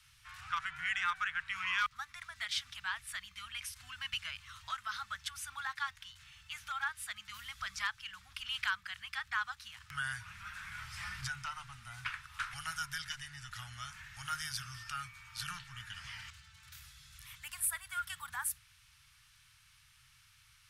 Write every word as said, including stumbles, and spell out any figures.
काफी भीड़ यहाँ पर इकट्ठी हुई है। मंदिर में दर्शन के बाद सनी देओल एक स्कूल में भी गए और वहाँ बच्चों से मुलाकात की। इस दौरान सनी देओल ने पंजाब के लोगों के लिए काम करने का दावा किया। मैं जनता का बंदा है, उन्होंने का दिल कभी नहीं दिखाऊंगा, उन्होंने जरूरतां जरूर पूरी करूंगा। लेकिन सनी देओल के गुरदास